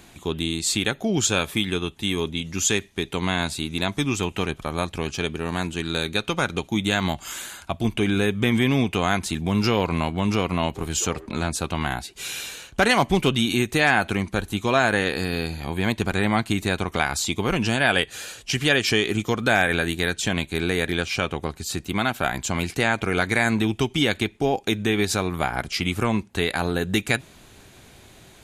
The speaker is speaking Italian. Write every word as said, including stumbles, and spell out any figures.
di Siracusa, figlio adottivo di Giuseppe Tomasi di Lampedusa, autore tra l'altro del celebre romanzo Il Gattopardo, a cui diamo appunto il benvenuto, anzi il buongiorno, buongiorno professor Lanza Tomasi. Parliamo appunto di teatro, in particolare eh, ovviamente parleremo anche di teatro classico, però in generale ci piace ricordare la dichiarazione che lei ha rilasciato qualche settimana fa, insomma il teatro è la grande utopia che può e deve salvarci di fronte al decadimento